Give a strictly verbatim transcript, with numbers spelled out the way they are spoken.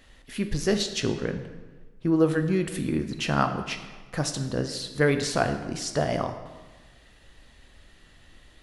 If you possess children, he will have renewed for you the charm which custom does very decidedly stale.